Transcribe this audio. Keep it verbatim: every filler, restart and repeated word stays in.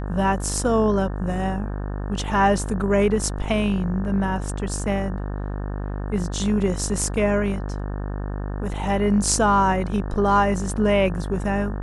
That soul up there, which has the greatest pain, the Master said, is Judas Iscariot. With head inside, he plies his legs without.